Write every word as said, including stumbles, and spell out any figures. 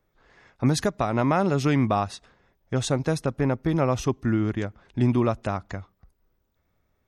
A me scappa una man la so in bas e ho santesta appena appena la so pluria, l'indulattaca.